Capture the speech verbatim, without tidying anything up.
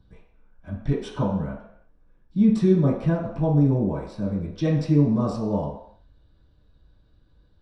and Pip's comrade. You two may count upon me always, having a genteel muzzle on.